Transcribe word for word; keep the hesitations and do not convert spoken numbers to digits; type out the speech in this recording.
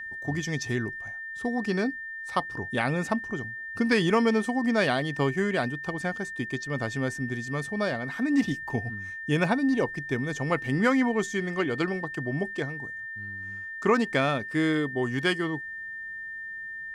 고기 중에 제일 높아요. 소고기는 사 퍼센트, 양은 삼 퍼센트 정도. 근데 이러면은 소고기나 양이 더 효율이 안 좋다고 생각할 수도 있겠지만 다시 말씀드리지만 소나 양은 하는 일이 있고 음. 얘는 하는 일이 없기 때문에 정말 백 명이 먹을 수 있는 걸 여덟 명밖에 못 먹게 한 거예요. 음. 그러니까 그 뭐 유대교도